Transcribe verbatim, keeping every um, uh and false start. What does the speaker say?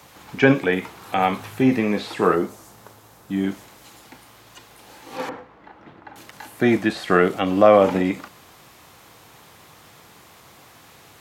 gently um, feeding this through, you feed this through and lower the